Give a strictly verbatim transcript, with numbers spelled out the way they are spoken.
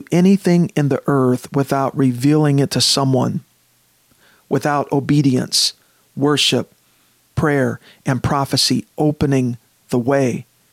anything in the earth without revealing it to someone, without obedience, worship, prayer, and prophecy opening the way